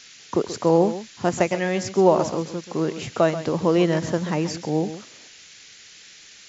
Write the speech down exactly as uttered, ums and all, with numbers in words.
good school. Her secondary school was also good. She got into Holy Innocent High School.